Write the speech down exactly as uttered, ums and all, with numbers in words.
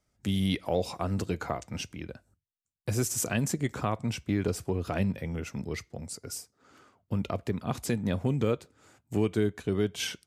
wie auch andere Kartenspiele. Es ist das einzige Kartenspiel, das wohl rein englischen Ursprungs ist. Und ab dem achtzehnten Jahrhundert wurde Cribbage